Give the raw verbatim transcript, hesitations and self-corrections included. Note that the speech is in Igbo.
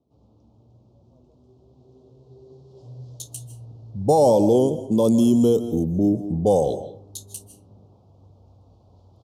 Bọọlụ nọ n'ime ụgbụ bọọlụ.